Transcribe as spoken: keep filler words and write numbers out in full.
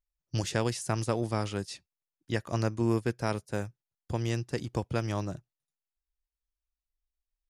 Musiałeś sam zauważyć, jak one były wytarte, pomięte i poplamione.